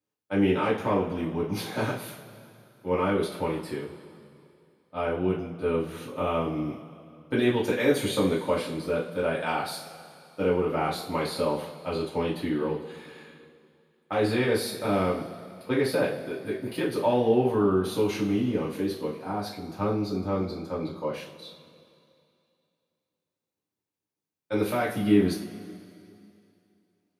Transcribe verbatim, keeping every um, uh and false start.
I mean, I probably wouldn't have when I was twenty-two. I wouldn't have um, been able to answer some of the questions that that I asked, that I would have asked myself as a twenty-two-year-old. Isaiah's, um, like I said, the, the, the kids all over social media on Facebook asking tons and tons and tons of questions. And the fact he gave his